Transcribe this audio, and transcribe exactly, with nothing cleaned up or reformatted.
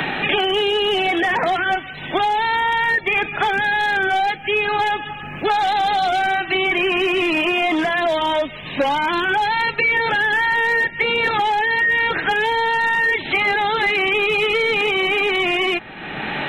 قيل والصادقات والصابرين والصابرات والخاشعين